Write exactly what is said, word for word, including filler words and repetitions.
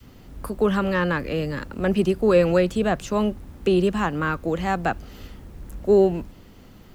คือกูทำงานหนักเองอะมันผิดที่กูเองเว้ยที่แบบช่วงปีที่ผ่านมากูแทบแบบกู